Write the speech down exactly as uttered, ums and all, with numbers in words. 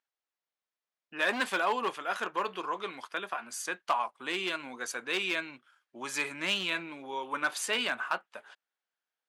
لأن في الأول وفي الآخر برضو الراجل مختلف عن الست عقليا وجسديا وذهنيا و... ونفسيا حتى.